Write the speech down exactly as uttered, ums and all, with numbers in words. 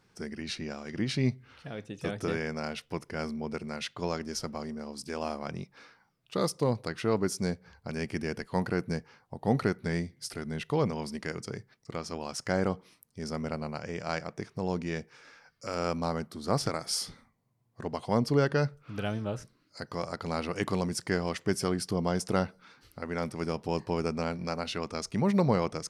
To je Gríši. Ahoj Gríši. Čaute, čaute. Toto je náš podcast Moderná škola, kde sa bavíme o vzdelávaní. Často, tak všeobecne a niekedy aj tak konkrétne o konkrétnej strednej škole novovznikajúcej, ktorá sa volá Skyro, je zameraná na á í a technológie. E, máme tu zase raz Roba Chovanculiaka. Zdravím vás. Ako, ako nášho ekonomického špecialistu a majstra, aby nám to vedel povedať na, na naše otázky. Možno moje otázky.